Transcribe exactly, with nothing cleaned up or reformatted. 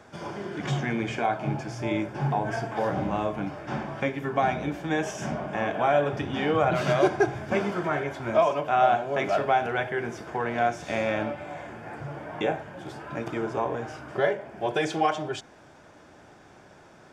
Extremely shocking to see all the support and love, and thank you for buying Infamous. And why I looked at you, I don't know. Thank you for buying Infamous. Oh, no problem. Uh, thanks for buying the record and supporting us, and yeah, just thank you as always. Great. Well, thanks for watching.